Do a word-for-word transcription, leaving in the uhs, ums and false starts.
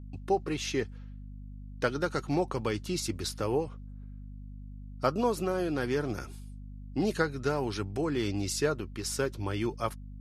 поприще, тогда как мог обойтись и без того. Одно знаю, наверное, никогда уже более не сяду писать мою авторскую